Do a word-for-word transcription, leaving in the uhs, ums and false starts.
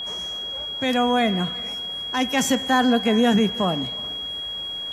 Pero bueno, hay que aceptar lo que Dios dispone.